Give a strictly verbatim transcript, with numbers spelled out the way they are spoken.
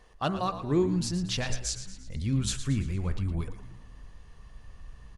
Unlock rooms and chests, and use freely what you will.